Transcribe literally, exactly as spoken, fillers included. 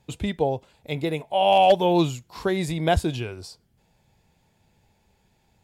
those people and getting all those crazy messages.